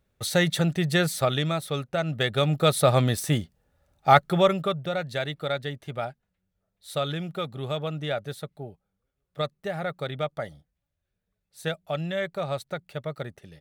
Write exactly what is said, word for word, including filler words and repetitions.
ଦର୍ଶାଇଛନ୍ତି ଯେ ସଲୀମା ସୁଲତାନ ବେଗମଙ୍କ ସହ ମିଶି ଆକବରଙ୍କ ଦ୍ୱାରା ଜାରି କରାଯାଇଥିବା ସଲିମଙ୍କ ଗୃହବନ୍ଦୀ ଆଦେଶକୁ ପ୍ରତ୍ୟାହାର କରିବା ପାଇଁ ସେ ଅନ୍ୟ ଏକ ହସ୍ତକ୍ଷେପ କରିଥିଲେ ।